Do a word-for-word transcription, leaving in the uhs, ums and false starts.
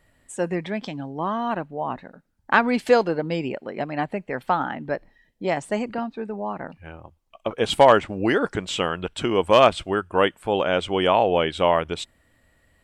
So they're drinking a lot of water. I refilled it immediately. I mean, I think they're fine, but yes, they had gone through the water. Yeah. As far as we're concerned, the two of us, we're grateful as we always are. This